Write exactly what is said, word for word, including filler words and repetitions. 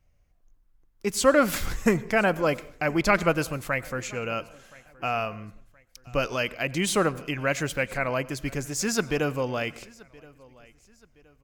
it's sort of kind of like, I, we talked about this when Frank first showed up. Um, but like, I do sort of, in retrospect, kind of like this because this is a bit of a like,